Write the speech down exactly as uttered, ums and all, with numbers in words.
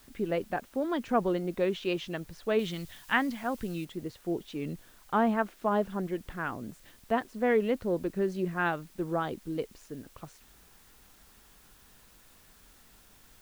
stipulate that for my trouble in negotiation and persuasion, and helping you to this fortune, I have five hundred pounds. That's very little, because you have the ripe lips and the cluster.